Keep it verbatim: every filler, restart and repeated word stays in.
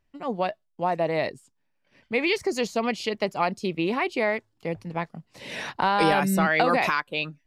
I don't know what why that is. Maybe just because there's so much shit that's on T V. Hi, Jared. Jared's in the background. Um, yeah, sorry. Okay. We're packing.